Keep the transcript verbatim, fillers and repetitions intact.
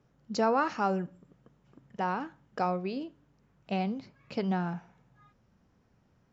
Jawaharlal Gauri and Ketna